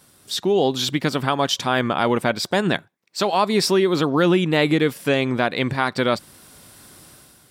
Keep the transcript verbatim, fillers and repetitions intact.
school just because of how much time I would have had to spend there. So obviously it was a really negative thing that impacted us.